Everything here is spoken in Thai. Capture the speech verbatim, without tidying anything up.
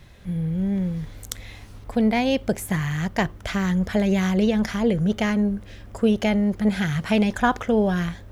อืมคุณได้ปรึกษากับทางภรรยาหรือยังคะหรือมีการคุยกันปัญหาภายในครอบครัว